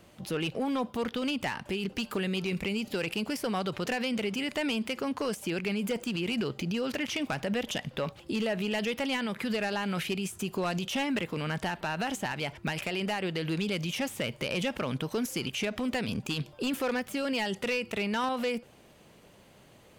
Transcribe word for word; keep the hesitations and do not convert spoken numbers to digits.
Un'opportunità per il piccolo e medio imprenditore che in questo modo potrà vendere direttamente con costi organizzativi ridotti di oltre il cinquanta per cento. Il villaggio italiano chiuderà l'anno fieristico a dicembre con una tappa a Varsavia, ma il calendario del duemiladiciassette è già pronto con sedici appuntamenti. Informazioni al tre tre nove